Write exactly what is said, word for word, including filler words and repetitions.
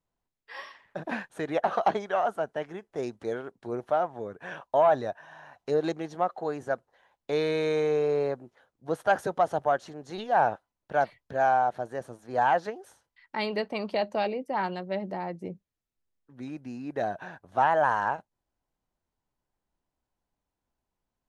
Seria. Ai, nossa, até gritei, per- por favor. Olha, eu lembrei de uma coisa. É, Você tá com seu passaporte em dia pra, pra fazer essas viagens? Ainda tenho que atualizar, na verdade. Menina, vai lá.